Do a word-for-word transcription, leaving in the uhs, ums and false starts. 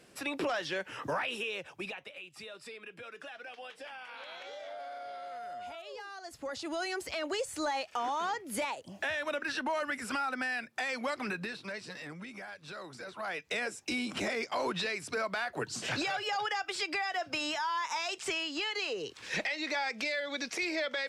pleasure right here. We got the A T L team in the building. Clap it up one time. Hey, y'all, it's Portia Williams, and we slay all day. Hey, what up? This your boy, Ricky Smiley, man. Hey, welcome to Dish Nation, and we got jokes. That's right. S E K O J spelled backwards. Yo, yo, what up? It's your girl, the B R A T U D. And you got Gary with the T here, baby.